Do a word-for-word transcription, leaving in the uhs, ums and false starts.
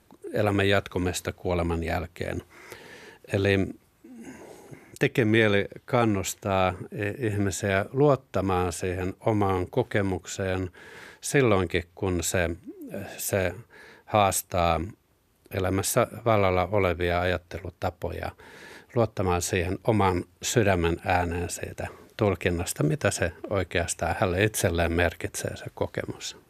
elämän jatkomesta kuoleman jälkeen. Eli tekee mieli kannustaa ihmisiä luottamaan siihen omaan kokemukseen silloinkin, kun se, se haastaa elämässä vallalla olevia ajattelutapoja. Luottamaan siihen oman sydämen ääneen siitä tulkinnasta, mitä se oikeastaan hänelle itselleen merkitsee se kokemus.